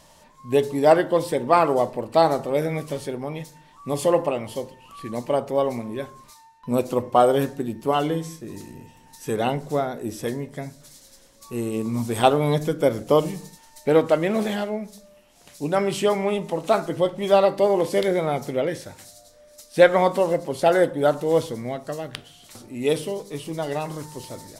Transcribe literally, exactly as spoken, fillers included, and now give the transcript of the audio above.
de cuidar y conservar o aportar a través de nuestras ceremonias, no solo para nosotros, sino para toda la humanidad. Nuestros padres espirituales, eh, Serancua y Sénica, eh, nos dejaron en este territorio, pero también nos dejaron una misión muy importante, fue cuidar a todos los seres de la naturaleza. Ser nosotros responsables de cuidar todo eso, no acabarlos. Y eso es una gran responsabilidad.